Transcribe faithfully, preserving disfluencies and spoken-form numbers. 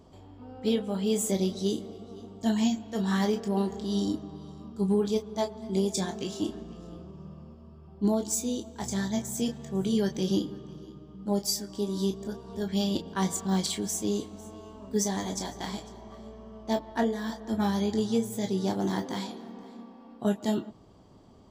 फिर वही ज़रिए तुम्हें तुम्हारी दुआओं की कबूलियत तक ले जाते हैं। मौजज़े अचानक से थोड़ी होते हैं, मौजज़ों के लिए तो तुम्हें आज़माइशों से गुजारा जाता है। तब अल्लाह तुम्हारे लिए ज़रिया बनाता है और तुम